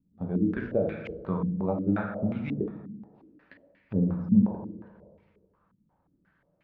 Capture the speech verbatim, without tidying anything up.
утверждает, что глаза не видят.